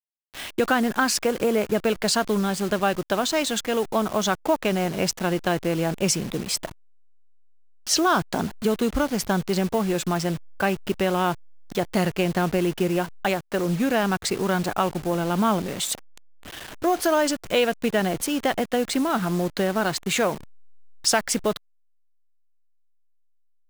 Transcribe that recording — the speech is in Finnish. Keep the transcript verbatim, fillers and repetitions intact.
Jokainen askel, ele ja pelkkä satunnaiselta vaikuttava seisoskelu on osa kokeneen estraditaiteilijan esiintymistä. Zlatan joutui protestanttisen pohjoismaisen kaikki pelaa ja tärkeintä on pelikirja ajattelun jyräämäksi uransa alkupuolella Malmössä. Ruotsalaiset eivät pitäneet siitä, että yksi maahanmuuttaja varasti shown. Saksipot